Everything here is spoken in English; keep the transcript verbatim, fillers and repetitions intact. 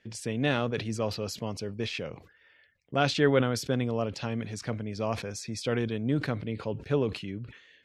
To say now that he's also a sponsor of this show. Last year, when I was spending a lot of time at his company's office, he started a new company called PillowCube,